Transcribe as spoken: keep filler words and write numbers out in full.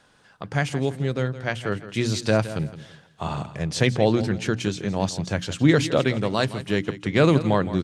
I'm Pastor Wolfmueller, pastor of Jesus Deaf and, uh, and Saint Paul Lutheran Churches in Austin, Texas. We are studying the life of Jacob together with Martin Luther.